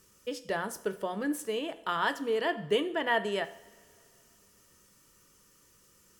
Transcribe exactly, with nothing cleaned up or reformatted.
اس dance performance نے آج میرا دن بنا دیا۔